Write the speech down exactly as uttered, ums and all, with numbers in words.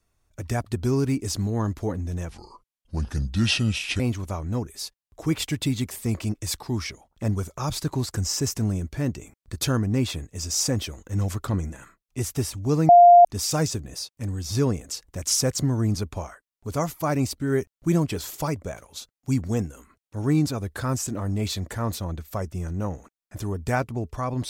Adaptability is more important than ever. When conditions change without notice, quick strategic thinking is crucial. And with obstacles consistently impending, determination is essential in overcoming them. It's this willing, decisiveness, and resilience that sets Marines apart. With our fighting spirit, we don't just fight battles, we win them. Marines are the constant our nation counts on to fight the unknown. And through adaptable problem